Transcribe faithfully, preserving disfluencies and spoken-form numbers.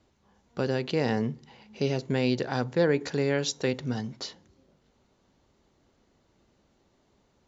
But again, he has made a very clear statement.